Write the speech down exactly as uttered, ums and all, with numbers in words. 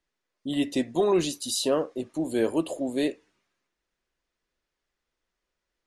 Il était bon logisticien et pouvait retrouver